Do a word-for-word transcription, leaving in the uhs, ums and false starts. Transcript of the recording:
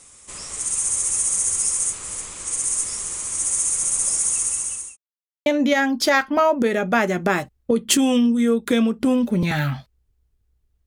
Min dyang cak ma obedo abac abac ocung wi okemo tung kunyao.